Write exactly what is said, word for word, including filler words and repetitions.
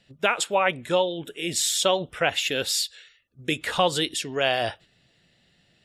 That's why gold is so precious, because it's rare.